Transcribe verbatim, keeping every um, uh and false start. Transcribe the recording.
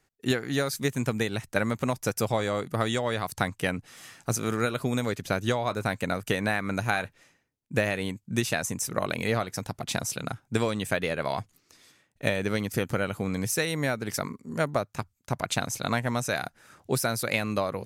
Jag, jag vet inte om det är lättare, men på något sätt så har jag, har jag ju haft tanken, alltså relationen var ju typ så att jag hade tanken att okej, okay, nej men det här, det här är inte, det känns inte så bra längre. Jag har liksom tappat känslorna. Det var ungefär det det var. Eh, det var inget fel på relationen i sig, men jag hade liksom, jag bara tapp, tappat känslorna kan man säga. Och sen så en dag då